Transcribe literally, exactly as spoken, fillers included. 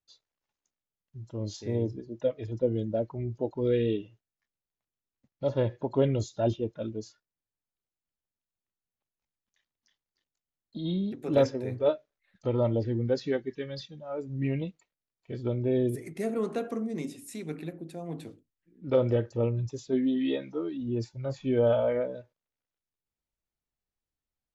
Entonces, eso, ta- eso también da como un poco de, no sé, un poco de nostalgia tal vez. Qué Y la potente. segunda, perdón, la segunda ciudad que te mencionaba es Múnich, que es donde, Sí, te iba a preguntar por Múnich, sí, porque lo he escuchado mucho. donde actualmente estoy viviendo y es una ciudad